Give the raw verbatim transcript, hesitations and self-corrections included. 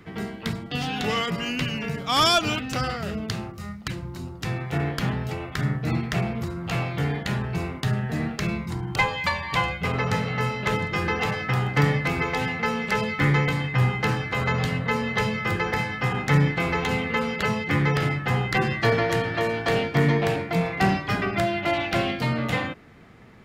She worried me all the time.